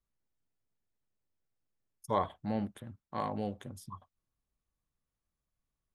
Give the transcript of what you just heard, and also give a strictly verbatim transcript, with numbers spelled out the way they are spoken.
صح، ممكن اه ممكن صح.